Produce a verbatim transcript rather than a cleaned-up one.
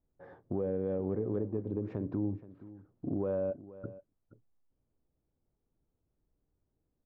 وريد ديد ريديمشن اتنين و